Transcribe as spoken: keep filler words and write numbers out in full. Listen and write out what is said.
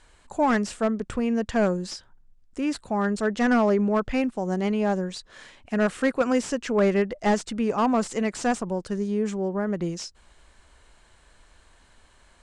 Corns from between the toes. These corns are generally more painful than any others, and are frequently situated as to be almost inaccessible to the usual remedies.